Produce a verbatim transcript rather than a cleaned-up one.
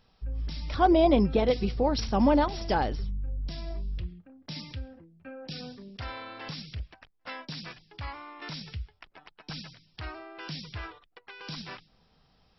Come in and get it before someone else does.